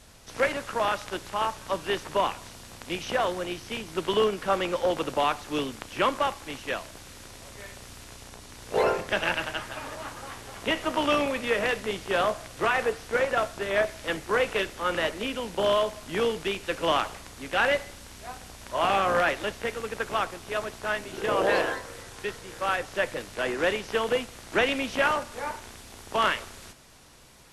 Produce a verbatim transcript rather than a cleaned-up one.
straight across the top of this box. Michel, when he sees the balloon coming over the box, will jump up, Michel. Okay. Hit the balloon with your head, Michel. Drive it straight up there and break it on that needle ball. You'll beat the clock. You got it? Yeah. All right. Let's take a look at the clock and see how much time Michel has. fifty-five seconds. Are you ready, Sylvie? Ready, Michel? Yeah. Fine.